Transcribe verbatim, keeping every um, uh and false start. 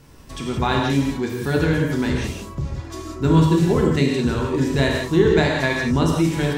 to provide you with further information. The most important thing to know is that clear backpacks must be transported